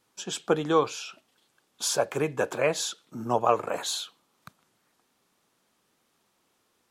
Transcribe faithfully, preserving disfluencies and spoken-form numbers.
És perillós; secret de tres no val res.